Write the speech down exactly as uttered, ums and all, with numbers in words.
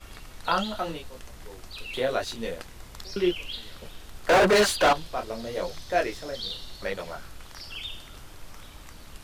आं आंनि गन्थंखौ खोबथेयालासिनो garbage damp बारलांनायाव गारि सालायनो हानाय नङा।